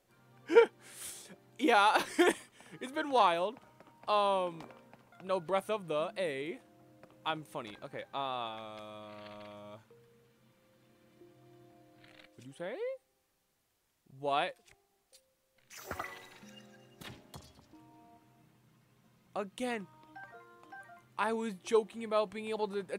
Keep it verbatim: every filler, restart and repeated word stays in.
Yeah, it's been wild. Um, no breath of the A. I'm funny. Okay. Uh, what'd you say? What? Again, I was joking about being able to